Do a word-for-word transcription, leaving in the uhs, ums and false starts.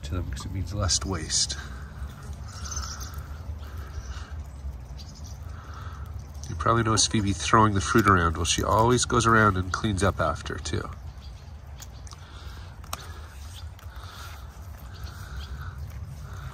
to them because it means less waste. You probably notice Phoebe throwing the fruit around. Well, she always goes around and cleans up after too.